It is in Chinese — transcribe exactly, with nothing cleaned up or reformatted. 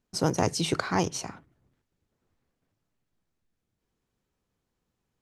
算再继续看一下。